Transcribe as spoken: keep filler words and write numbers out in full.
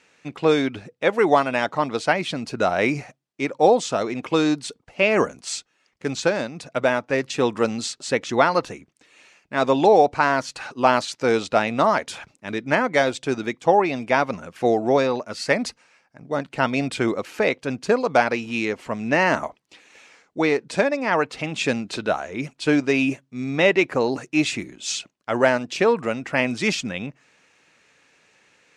include everyone in our conversation today. It also includes parents concerned about their children's sexuality. Now, the law passed last Thursday night, and it now goes to the Victorian Governor for royal assent and won't come into effect until about a year from now. We're turning our attention today to the medical issues around children transitioning